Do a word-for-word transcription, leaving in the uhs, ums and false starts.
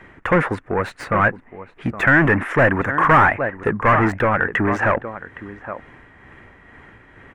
Teufelsbürst saw it, he turned and fled with a cry that brought his daughter to his help.